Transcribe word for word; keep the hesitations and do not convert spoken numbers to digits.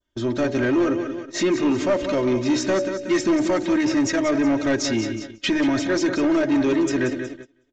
Rezultatele lor, simplul fapt că au existat, este un factor esențial al democrației și demonstrează că una din dorințele